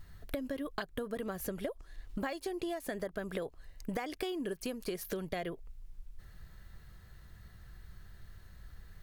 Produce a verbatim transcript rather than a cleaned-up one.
September, October మాసంలో భైజొంటియా సందర్భంలో దల్కై నృత్యం చేస్తుంటారు.